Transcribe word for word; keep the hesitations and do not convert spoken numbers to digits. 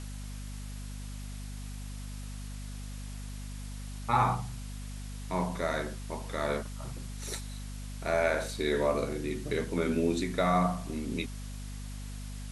Ah, ok, ok, ok. Eh sì, guarda, ti dico, io come musica mi